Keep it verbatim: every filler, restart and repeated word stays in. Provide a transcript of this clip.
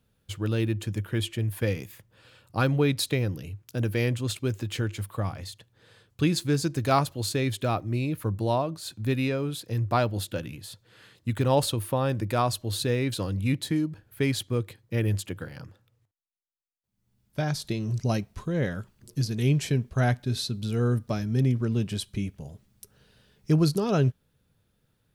related to the Christian faith. I'm Wade Stanley, an evangelist with the Church of Christ. Please visit the gospel saves dot me for blogs, videos, and Bible studies. You can also find The Gospel Saves on YouTube, Facebook, and Instagram. Fasting, like prayer, is an ancient practice observed by many religious people. It was not uncommon